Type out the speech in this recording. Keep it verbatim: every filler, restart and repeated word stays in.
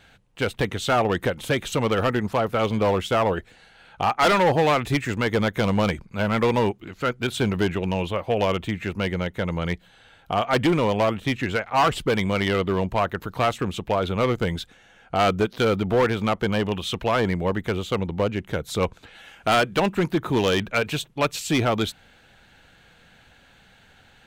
just take a salary cut, take some of their one hundred five thousand dollars salary. Uh, I don't know a whole lot of teachers making that kind of money, and I don't know if this individual knows a whole lot of teachers making that kind of money. Uh, I do know a lot of teachers that are spending money out of their own pocket for classroom supplies and other things uh, that uh, the board has not been able to supply anymore because of some of the budget cuts. So uh, don't drink the Kool-Aid. Uh, just let's see how this